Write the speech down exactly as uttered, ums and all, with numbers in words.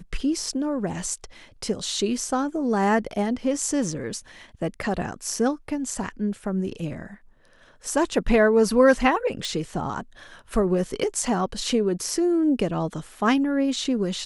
peace nor rest till she saw the lad and his scissors that cut out silk and satin from the air. Such a pair was worth having, she thought, for with its help she would soon get all the finery she wished